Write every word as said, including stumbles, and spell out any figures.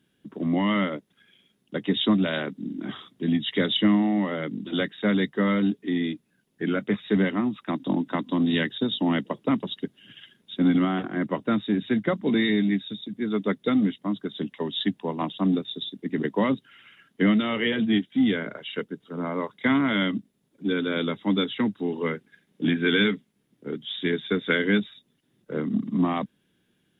Pour moi, la question de, la, de l'éducation, euh, de l'accès à l'école et, et de la persévérance quand on, quand on y accède sont importants parce que c'est un élément important. C'est, c'est le cas pour les, les sociétés autochtones, mais je pense que c'est le cas aussi pour l'ensemble de la société québécoise. Et on a un réel défi à, à ce chapitre-là. Alors, quand euh, la, la, la Fondation pour euh, les élèves euh, du C S S R S euh, m'a